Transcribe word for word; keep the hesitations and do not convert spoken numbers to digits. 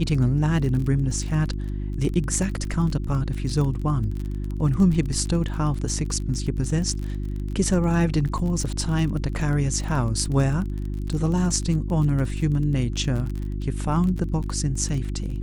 meeting a lad in a brimless hat, the exact counterpart of his old one, on whom he bestowed half the sixpence he possessed, Kit arrived in course of time at the carrier's house, where, to the lasting honour of human nature, he found the box in safety.